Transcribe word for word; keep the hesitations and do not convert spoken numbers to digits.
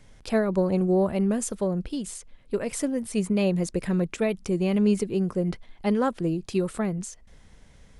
Terrible in war and merciful in peace, your Excellency's name has become a dread to the enemies of England and lovely to your friends.